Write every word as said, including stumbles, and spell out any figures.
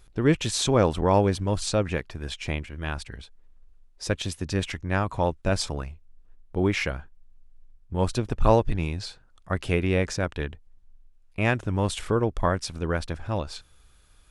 The richest soils were always most subject to this change of masters, such as the district now called Thessaly, Boeotia, most of the Peloponnese, Arcadia excepted, and the most fertile parts of the rest of Hellas.